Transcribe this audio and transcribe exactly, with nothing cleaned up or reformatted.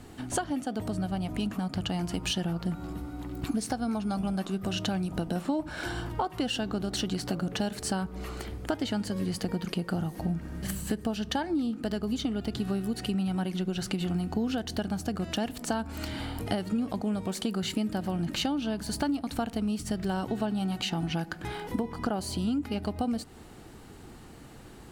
Zachęca do poznawania piękna otaczającej przyrody. Wystawę można oglądać w wypożyczalni P B W od pierwszego do trzydziestego czerwca dwa tysiące dwudziestego drugiego roku. W wypożyczalni Pedagogicznej Biblioteki Wojewódzkiej im. Marii Grzegorzewskiej w Zielonej Górze czternastego czerwca w dniu ogólnopolskiego Święta Wolnych Książek zostanie otwarte miejsce dla uwalniania książek. Book Crossing jako pomysł